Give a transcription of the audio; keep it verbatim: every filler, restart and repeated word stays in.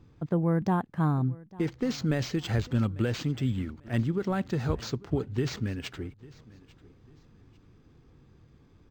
of the word dot com. If this message has been a blessing to you and you would like to help support this ministry,